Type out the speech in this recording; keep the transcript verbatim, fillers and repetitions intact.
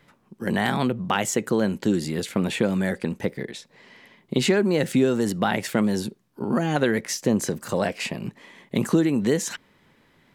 renowned bicycle enthusiast from the show American Pickers. He showed me a few of his bikes from his rather extensive collection, including this